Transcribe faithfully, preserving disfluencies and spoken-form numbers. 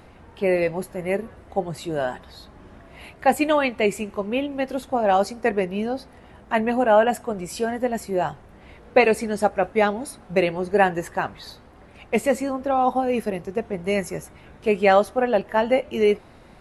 que debemos tener como ciudadanos. Casi noventa y cinco mil metros cuadrados intervenidos han mejorado las condiciones de la ciudad, pero si nos apropiamos, veremos grandes cambios. Este ha sido un trabajo de diferentes dependencias que, guiados por el alcalde y de